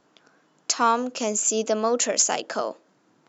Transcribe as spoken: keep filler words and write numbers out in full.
Tom can see the motorcycle.